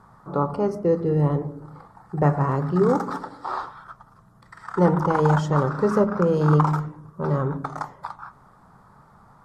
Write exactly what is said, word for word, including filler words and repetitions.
kezdődően bevágjuk, nem teljesen a közepéig, hanem